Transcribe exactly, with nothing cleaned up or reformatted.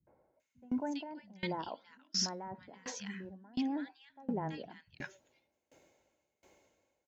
Se encuentran en Laos, Malasia, Birmania, Tailandia.